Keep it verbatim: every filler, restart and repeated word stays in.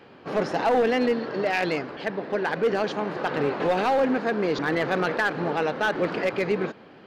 فرصة أولا للإعلام، نحب نقول العباد هاوش فهم في التقرير وهاو اللي ما فهماش، معناها فما تعرف مغالطات والكذب